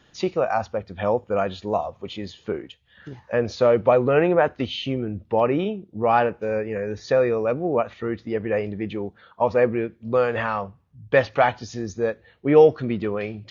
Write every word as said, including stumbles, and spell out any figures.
particular aspect of health that I just love, which is food. Yeah. And so by learning about the human body right at the, you know, the cellular level, right through to the everyday individual, I was able to learn how best practices that we all can be doing